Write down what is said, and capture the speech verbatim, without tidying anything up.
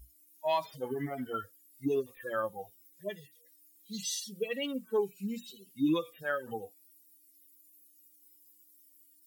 Also, remember, you look terrible. Register. He's sweating profusely. You look terrible.